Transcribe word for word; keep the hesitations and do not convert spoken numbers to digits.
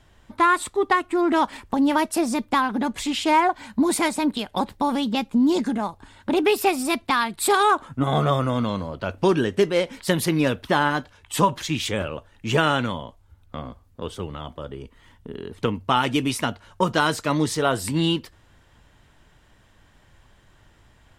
Otázku, taťuldo, poněvadž se zeptal, kdo přišel, musel jsem ti odpovědět nikdo. Kdyby se zeptal, co? No, no, no, no, no, tak podle tebe jsem se měl ptát, co přišel, že ano? No, to jsou nápady. V tom pádě by snad otázka musela znít,